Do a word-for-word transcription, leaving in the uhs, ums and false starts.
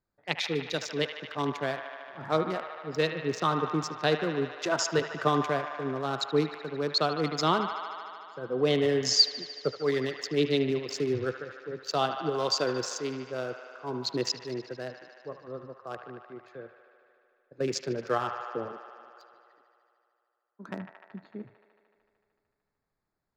Actually just let the contract oh, yeah, was that we signed the piece of paper. We've just let the contract in the last week for the website redesign. So the when is, before your next meeting, you will see a refreshed website. You'll also receive uh, comms messaging for that, what will it look like in the future, at least in a draft form. Okay, thank you.